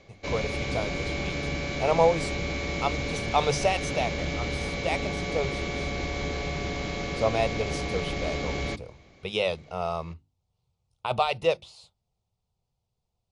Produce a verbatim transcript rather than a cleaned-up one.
quite a few times this week. And I'm always, I'm just, I'm a sat stacker. I'm stacking Satoshis. So I'm adding to the Satoshi bag always too. But yeah, um, I buy dips.